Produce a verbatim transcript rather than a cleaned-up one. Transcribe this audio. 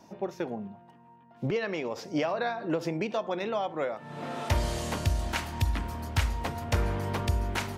por segundo. Bien amigos, y ahora los invito a ponerlo a prueba.